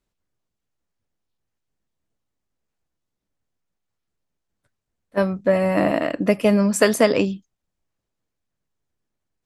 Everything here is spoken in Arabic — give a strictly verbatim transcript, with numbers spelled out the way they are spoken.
طب آه، ده كان مسلسل ايه؟